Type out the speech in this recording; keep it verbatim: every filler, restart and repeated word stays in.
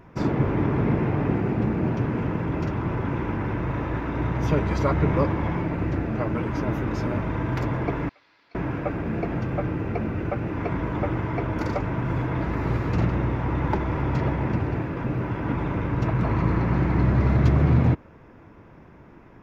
Something just happened, look. Paramedics off in the side.